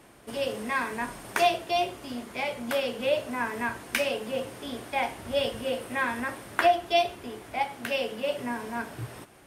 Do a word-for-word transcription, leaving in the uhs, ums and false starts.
Ge na na ge ge ti ta ge ge na na ge ge ti ta ge ge na na ge ge ti ta ge ge na na